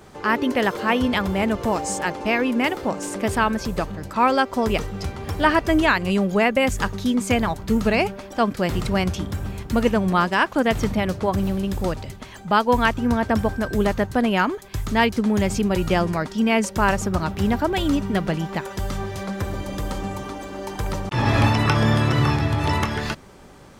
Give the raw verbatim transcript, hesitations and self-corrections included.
Ating talakayin ang menopause at perimenopause kasama si Doctor Carla Colliat. Lahat ng yan ngayong Huwebes, fifteen ng Oktubre, taong twenty twenty. Magandang umaga, Claudette Centeno po ang inyong lingkod. Bago ang ating mga tampok na ulat at panayam, narito muna si Maridel Martinez para sa mga pinakamainit na balita.